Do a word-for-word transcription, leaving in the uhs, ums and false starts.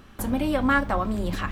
จะไม่ได้เยอะมากแต่ว่ามีค่ะ